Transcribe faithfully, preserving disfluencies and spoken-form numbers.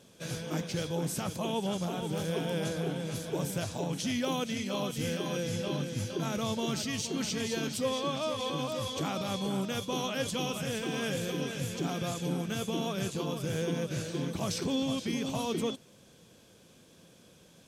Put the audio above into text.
مکه و صفا و مروه واسه حاجیا نیازه برا ما شیش گوشه تو کعبمونه با اجازه کعبمونه با اجازه کاش خوبی ها تو